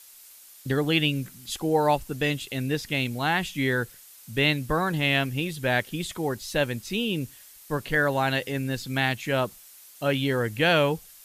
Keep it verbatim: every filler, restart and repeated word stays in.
their leading scorer off the bench in this game last year, Ben Burnham, he's back. He scored seventeen for Carolina in this matchup a year ago.